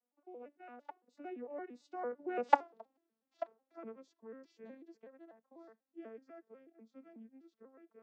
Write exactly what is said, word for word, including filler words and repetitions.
So you already start with kind of a square shape, just get rid of that corner. Yeah, exactly. And so then you can just go right there.